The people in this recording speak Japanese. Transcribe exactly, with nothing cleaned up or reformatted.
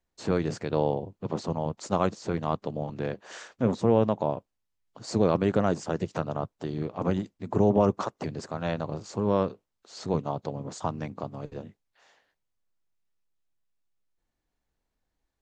強いですけど、やっぱそのつながりって強いなと思うんで、でもそれはなんか、すごいアメリカナイズされてきたんだなっていう、アメリ、グローバル化っていうんですかね。なんかそれはすごいなと思います。さんねんかんの間に。